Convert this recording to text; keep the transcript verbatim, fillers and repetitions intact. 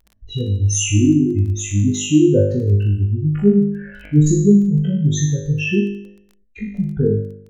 Terre des cieux et les cieux des cieux, la terre et tout ce qu'ils y trouvent, le Seigneur, content de s'être attaché, que coupait